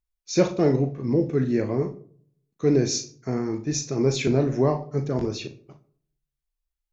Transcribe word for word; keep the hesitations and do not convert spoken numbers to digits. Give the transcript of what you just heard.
Certains groupes montpelliérains connaissent un destin national voire international.